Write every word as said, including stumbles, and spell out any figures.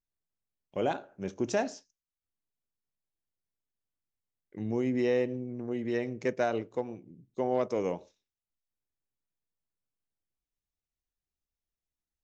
Hola, ¿me escuchas? Muy bien, muy bien. ¿Qué tal? ¿Cómo, cómo va todo?